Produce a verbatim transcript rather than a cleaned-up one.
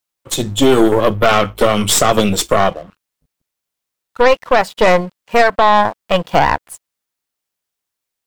to do about um, solving this problem? Great question, Hairball and cats.